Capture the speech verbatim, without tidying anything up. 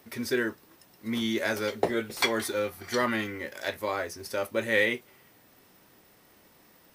consider me as a good source of drumming advice and stuff, but hey,